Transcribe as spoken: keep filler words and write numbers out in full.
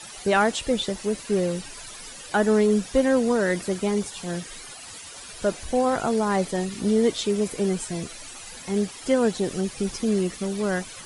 The archbishop withdrew, uttering bitter words against her. But poor Eliza knew that she was innocent, and diligently continued her work.